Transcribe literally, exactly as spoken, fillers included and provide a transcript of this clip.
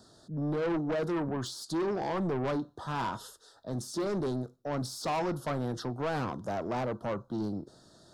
know whether we're still on the right path and standing on solid financial ground, that latter part being